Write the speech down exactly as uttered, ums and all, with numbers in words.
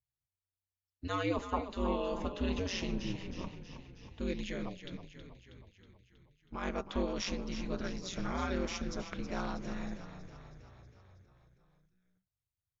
No, io ho fatto, ho fatto liceo scientifico. Tu che liceo hai fatto? Ma hai fatto scientifico tradizionale o scienze applicate?